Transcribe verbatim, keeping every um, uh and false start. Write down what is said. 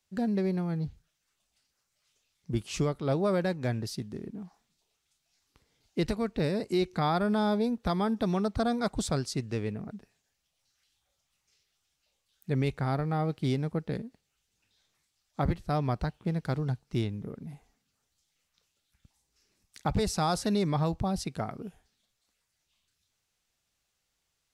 ගන්න වෙනවනේ. භික්ෂුවක් ලව්වා වැඩක් ගන්න සිද්ධ වෙනවා. එතකොට ඒ කාරණාවෙන් Tamanට මොනතරම් අකුසල් සිද්ධ වෙනවද? දැන් මේ කාරණාව කියනකොට අපිට තව මතක් වෙන කරුණක් තියෙන්න ඕනේ. අපේ ශාසනයේ මහ උපාසිකාව